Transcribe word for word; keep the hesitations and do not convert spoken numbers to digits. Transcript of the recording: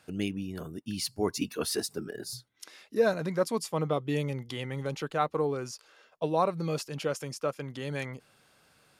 maybe, you know, the esports ecosystem is. Yeah, and I think that's what's fun about being in gaming venture capital is a lot of the most interesting stuff in gaming